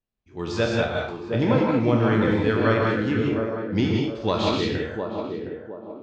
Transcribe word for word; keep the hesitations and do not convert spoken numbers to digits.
or Zephyr, and you might be wondering if they're right for you. Meet PlushCare.